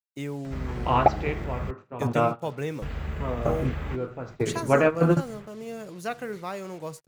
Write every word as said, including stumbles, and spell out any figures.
Eu Ah, straightforward eu from tenho um the problema uh, com your first o stage. Shazam, Whatever o the Shazam, pra mim, é- o Zachary vai, eu não gosto